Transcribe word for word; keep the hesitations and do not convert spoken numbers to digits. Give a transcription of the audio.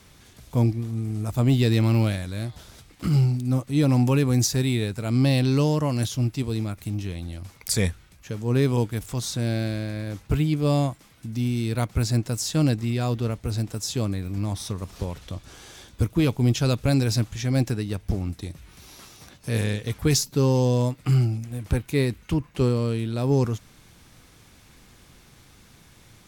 con la famiglia di Emanuele, no, io non volevo inserire tra me e loro nessun tipo di marchingegno. Sì. Cioè volevo che fosse privo di rappresentazione, di autorappresentazione il nostro rapporto, per cui ho cominciato a prendere semplicemente degli appunti. Eh, e questo perché tutto il lavoro